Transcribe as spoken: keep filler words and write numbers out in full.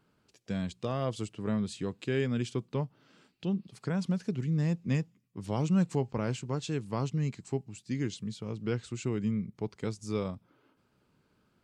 те неща, в същото време да си окей, нали, защото то, то в крайна сметка дори не е, не е важно е какво правиш, обаче е важно и какво постигаш. В смисъл, аз бях слушал един подкаст за